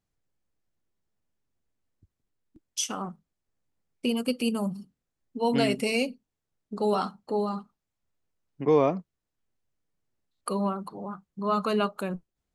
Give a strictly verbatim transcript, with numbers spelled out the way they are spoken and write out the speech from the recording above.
अच्छा, तीनों के तीनों वो गए हम्म। थे गोवा। गोवा। गोवा। गोवा गोवा गोवा को लॉक कर।